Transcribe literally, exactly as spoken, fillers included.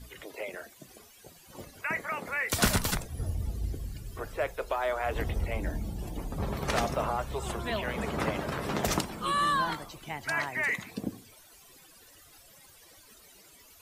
container. Sniper on place! Protect the biohazard container. Stop the hostiles from securing the container. You can run, but you can't hide.